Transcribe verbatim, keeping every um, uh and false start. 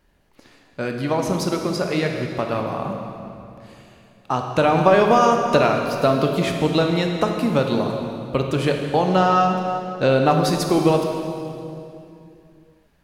Díval jsem se dokonce i, jak vypadala. A tramvajová trať tam totiž podle mě taky vedla, protože ona na Husitskou byla